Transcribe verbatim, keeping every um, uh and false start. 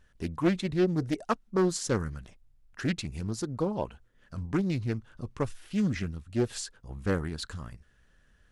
They greeted him with the utmost ceremony, treating him as a god, and bringing him a profusion of gifts of various kinds.